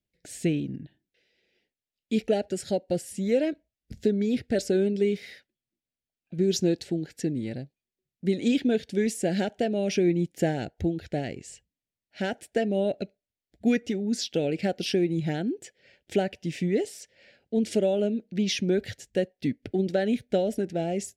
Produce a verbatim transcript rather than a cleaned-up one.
sehen. Ich glaube, das kann passieren. Für mich persönlich würde es nicht funktionieren. Weil ich möchte wissen, hat der Mann schöne Zähne? Punkt eins. Hat der Mann eine gute Ausstrahlung? Hat er schöne Hände? Pflegt die Füße? Und vor allem, wie schmeckt der Typ? Und wenn ich das nicht weiss,